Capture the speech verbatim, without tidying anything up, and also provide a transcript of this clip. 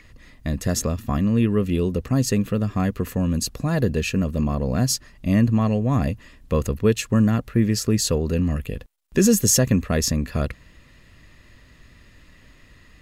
And Tesla finally revealed the pricing for the high-performance Plaid edition of the Model S and Model Y, both of which were not previously sold in market. This is the second pricing cut.